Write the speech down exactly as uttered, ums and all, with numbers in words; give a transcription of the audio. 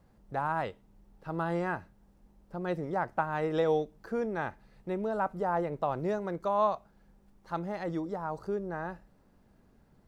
ได้ทำไมอ่ะทำไมถึงอยากตายเร็วขึ้นน่ะในเมื่อรับยาอย่างต่อเนื่องมันก็ทำให้อายุยาวขึ้นนะ